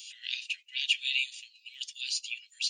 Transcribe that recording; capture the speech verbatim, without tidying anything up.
After graduating from Northwest University